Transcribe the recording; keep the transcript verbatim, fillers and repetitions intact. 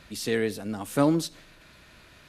series and now films.